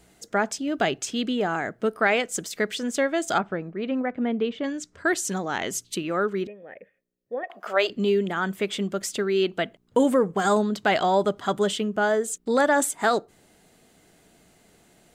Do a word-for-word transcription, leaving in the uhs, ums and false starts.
It's brought to you by T B R, Book Riot's subscription service offering reading recommendations personalized to your reading life. Want great new nonfiction books to read, but overwhelmed by all the publishing buzz? Let us help.